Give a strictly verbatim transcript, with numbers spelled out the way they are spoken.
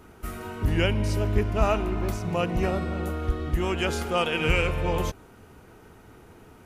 Piensa que tal vez mañana yo ya estaré lejos.